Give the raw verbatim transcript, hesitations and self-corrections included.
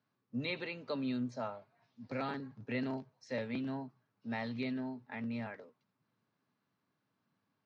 Neighbouring communes are Bran, Breno, Cerveno, Malgeno and Niardo.